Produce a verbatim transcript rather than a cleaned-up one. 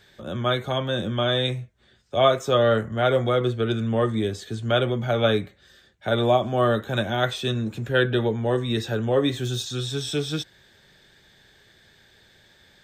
And my comment and my thoughts are Madame Web is better than Morbius, because Madame Web had like had a lot more kind of action compared to what Morbius had. Morbius was just, just, just, just